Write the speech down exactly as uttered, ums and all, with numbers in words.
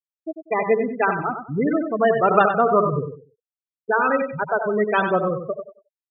Packaging काममा मेरो समय बर्बाद नगर्नुहोस्। चाँडै खाता खोल्ने काम गर्नुहोस्।